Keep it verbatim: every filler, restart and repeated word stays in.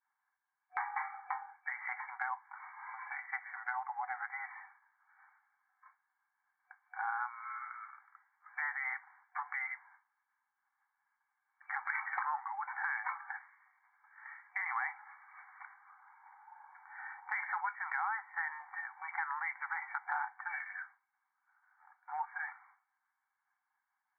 A-section belt, A-section belt or whatever it is. Um, they're probably a couple of inches long, but wouldn't hurt. Anyway, thanks for watching, guys, and we're going to leave the rest of part two more soon.